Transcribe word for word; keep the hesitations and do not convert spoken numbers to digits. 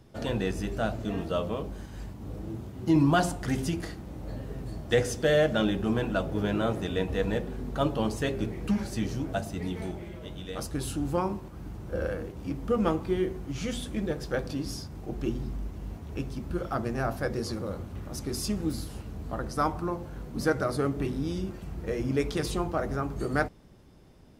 Chacun des États que nous avons, une masse critique d'experts dans le domaine de la gouvernance de l'Internet quand on sait que tout se joue à ce niveau. Et il est... Parce que souvent, euh, il peut manquer juste une expertise au pays et qui peut amener à faire des erreurs. Parce que si vous, par exemple, vous êtes dans un pays et il est question, par exemple, de mettre